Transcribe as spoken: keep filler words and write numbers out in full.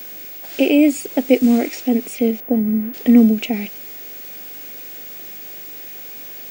It is a bit more expensive than a normal charity.